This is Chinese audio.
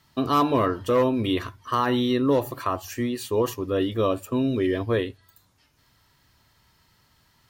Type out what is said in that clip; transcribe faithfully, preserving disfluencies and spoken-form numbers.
阿穆尔州米哈伊洛夫卡区所属的一个村委员会。